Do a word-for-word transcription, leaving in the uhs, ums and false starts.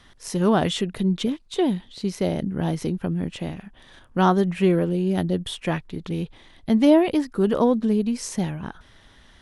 "So I should conjecture," she said, rising from her chair, rather drearily and abstractedly. "And there is good old Lady Sarah."